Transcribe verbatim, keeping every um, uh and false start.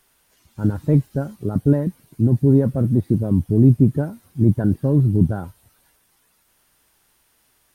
En efecte, la pleb no podia participar en política ni tan sols votar.